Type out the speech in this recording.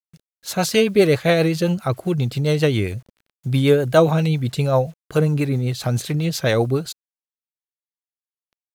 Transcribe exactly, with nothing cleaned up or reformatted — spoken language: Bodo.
सासे बेरेखायारिजों आखु दिन्थिनाय जायो, बियो दावहानि बिथिङाव फोरोंगिरिनि सानस्रिनि सायावबो सोनारो।